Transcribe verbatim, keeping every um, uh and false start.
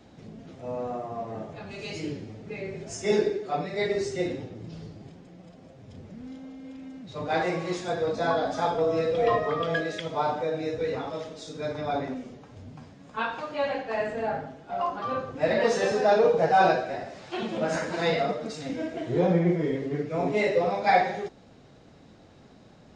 uh, communication skill, communicative skill. So काले English में दो चार अच्छा बोल दिए तो दोनों इंग्लिश में बात कर लिए तो यहाँ पर कुछ सुधरने वाले नहीं। आपको क्या लगता है सर? आप मतलब मेरे को शशिदा लोग गधा लगता है, बस इतना ही और कुछ नहीं, क्योंकि दोनों का एटीट्यूड